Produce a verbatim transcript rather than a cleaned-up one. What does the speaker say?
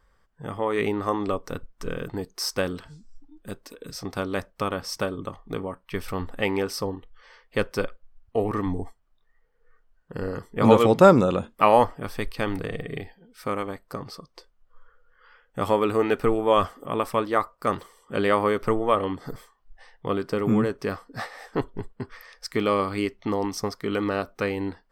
Jag har ju inhandlat ett eh, nytt ställ. Ett sånt här lättare ställ då. Det vart ju från Engelsson. Heter Ormo. Eh, jag har du väl... fått hem det eller? Ja, jag fick hem det i förra veckan. Så att jag har väl hunnit prova i alla fall jackan. Eller jag har ju provat dem. Det var lite roligt, mm. ja. Skulle ha hit någon som skulle mäta in